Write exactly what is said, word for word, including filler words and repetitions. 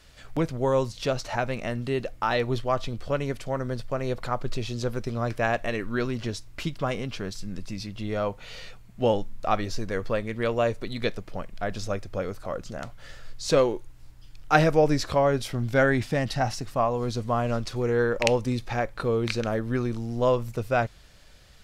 with Worlds just having ended, I was watching plenty of tournaments, plenty of competitions, everything like that, and it really just piqued my interest in the T C G O. Well, obviously they were playing in real life, but you get the point. I just like to play with cards now. So I have all these cards from very fantastic followers of mine on Twitter, all of these pack codes, and I really love the fact